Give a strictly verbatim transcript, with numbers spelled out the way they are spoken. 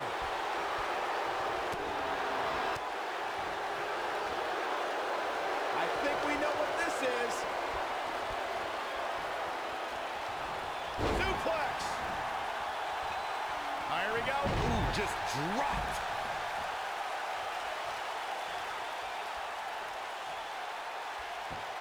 I think we know what this is. Suplex. Here we go. Ooh, just dropped.